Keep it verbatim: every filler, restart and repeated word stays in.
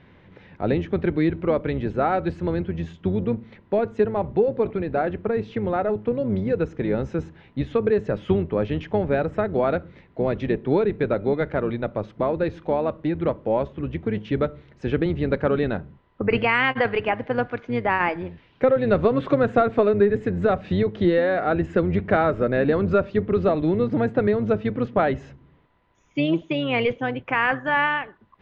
Além de contribuir para o aprendizado, esse momento de estudo pode ser uma boa oportunidade para estimular a autonomia das crianças. E sobre esse assunto, a gente conversa agora com a diretora e pedagoga Carolina Pascoal, da Escola Pedro Apóstolo de Curitiba. Seja bem-vinda, Carolina. Obrigada, obrigada pela oportunidade. Carolina, vamos começar falando aí desse desafio que é a lição de casa, né? Ele é um desafio para os alunos, mas também é um desafio para os pais. Sim, sim, a lição de casa